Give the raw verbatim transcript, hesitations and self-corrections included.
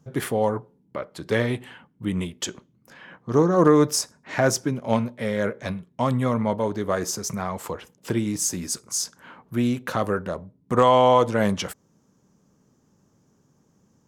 before, but today we need to. Rural Roots has been on air and on your mobile devices now for three seasons. We covered a broad range of